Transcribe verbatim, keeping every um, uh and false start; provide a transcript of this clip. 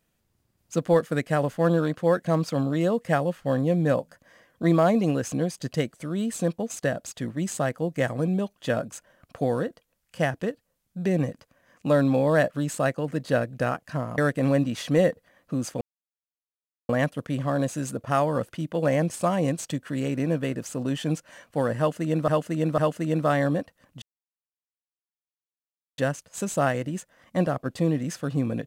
Support for the California Report comes from Real California Milk, reminding listeners to take three simple steps to recycle gallon milk jugs. Pour it, cap it, bin it. Learn more at recycle the jug dot com. Eric and Wendy Schmidt, whose philanthropy harnesses the power of people and science to create innovative solutions for a healthy, env- healthy, env- healthy environment, just societies, and opportunities for human